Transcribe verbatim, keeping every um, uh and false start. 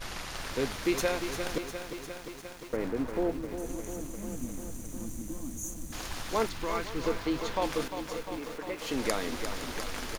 The bitter, Brendan Ford. Once Bryce was at the top of the executive protection game.